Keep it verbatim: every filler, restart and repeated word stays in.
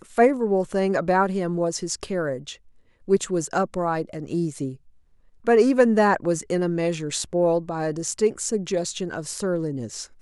favorable thing about him was his carriage, which was upright and easy. But even that was in a measure spoiled by a distinct suggestion of surliness.